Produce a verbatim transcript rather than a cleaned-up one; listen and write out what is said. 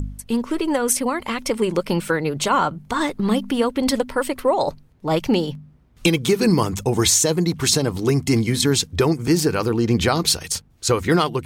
including those who aren't actively looking for a new job, but might be open to the perfect role, like me. In a given month, over seventy percent of LinkedIn users don't visit other leading job sites. So if you're not looking